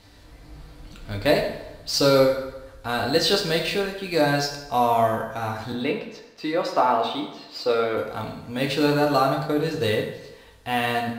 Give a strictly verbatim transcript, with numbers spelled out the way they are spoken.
Okay, so uh, let's just make sure that you guys are uh, linked to your style sheet. So um, make sure that that alignment code is there, and